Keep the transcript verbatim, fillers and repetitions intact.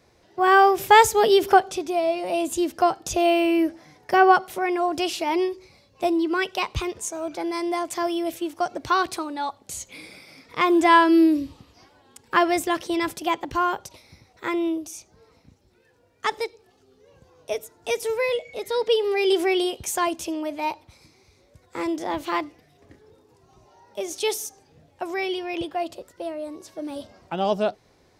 Well, first what you've got to do is you've got to go up for an audition, then you might get penciled, and then they'll tell you if you've got the part or not. And um, I was lucky enough to get the part, and at the it's it's really it's all been really really exciting with it, and I've had it's just a really really great experience for me. And are there